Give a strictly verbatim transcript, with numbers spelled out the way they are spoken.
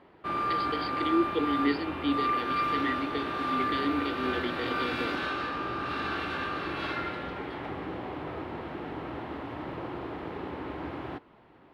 Es descriu com la més antiga revista mèdica publicada amb regularitat al món.